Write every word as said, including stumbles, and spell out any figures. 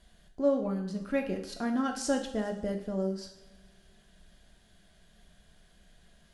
Glowworms and crickets are not such bad bedfellows.